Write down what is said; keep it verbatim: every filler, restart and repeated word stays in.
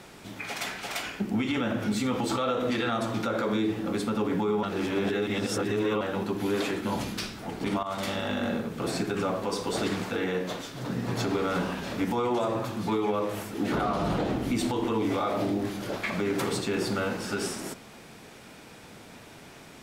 Uvidíme, musíme poskládat jedenáctku tak, aby, aby jsme to vybojovali, že, že jenom to půjde všechno optimálně, prostě ten zápas poslední, který je, potřebujeme vybojovat, bojovat, uhrát i s podporou diváků, aby prostě jsme se